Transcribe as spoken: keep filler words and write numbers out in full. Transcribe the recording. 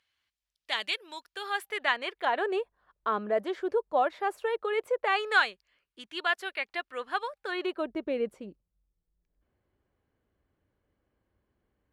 তাদের মুক্তহস্তে দানের কারণে আমরা যে শুধু কর সাশ্রয় করেছি তাই নয়, ইতিবাচক একটা প্রভাবও তৈরি করতে পেরেছি!